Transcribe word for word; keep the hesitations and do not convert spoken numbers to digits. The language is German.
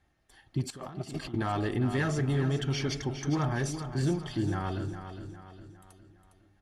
Die zur Antiklinale inverse geometrische Struktur heißt Synklinale.